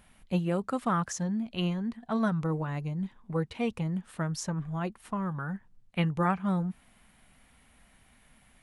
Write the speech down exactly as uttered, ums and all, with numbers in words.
A yoke of oxen and a lumber wagon were taken from some white farmer and brought home